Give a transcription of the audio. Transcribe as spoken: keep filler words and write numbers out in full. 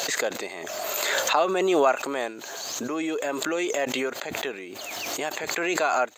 करते हैं। How many workman do you employ at your factory. यहाँ फैक्ट्री का अर्थ